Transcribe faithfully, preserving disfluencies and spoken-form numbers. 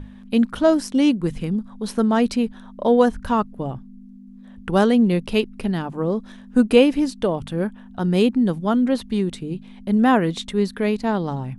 In close league with him was the mighty Owath Kakwa, dwelling near Cape Canaveral, who gave his daughter, a maiden of wondrous beauty, in marriage to his great ally.